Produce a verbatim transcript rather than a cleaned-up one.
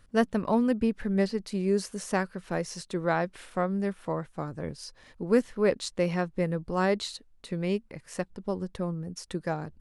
Let them only be permitted to use the sacrifices derived from their forefathers, with which they have been obliged to make acceptable atonements to God.